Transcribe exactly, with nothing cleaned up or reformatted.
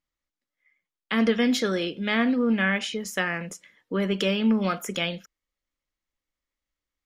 And eventually, man will nourish your sons where the game will once again flourish.